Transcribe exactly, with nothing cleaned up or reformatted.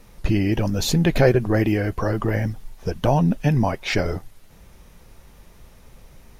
Appeared on the syndicated radio program "The Don and Mike Show".